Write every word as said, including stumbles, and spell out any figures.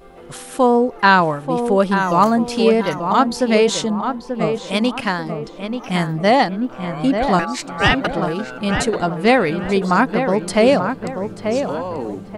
A full hour full before he hour volunteered an observation, observation of any kind, any kind. and then and he then plunged rapidly into a very remarkable tale. Remarkable tale.